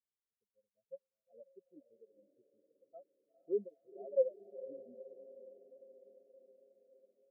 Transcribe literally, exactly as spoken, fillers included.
அவர் சுற்றி செய்வதை குறிப்பிட்டால் சுதந்திரத்துக்கு ஆதரவாக